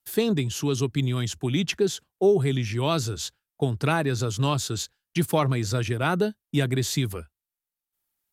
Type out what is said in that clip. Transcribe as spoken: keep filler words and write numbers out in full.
defendem suas opiniões políticas ou religiosas, contrárias às nossas, de forma exagerada e agressiva.